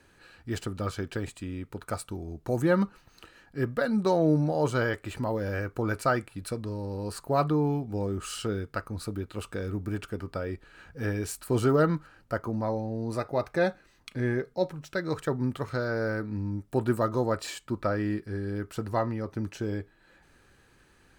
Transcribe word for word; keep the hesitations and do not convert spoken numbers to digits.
jeszcze w dalszej części podcastu powiem. Będą może jakieś małe polecajki co do składu, bo już taką sobie troszkę rubryczkę tutaj stworzyłem, taką małą zakładkę. Oprócz tego chciałbym trochę podywagować tutaj przed Wami o tym, czy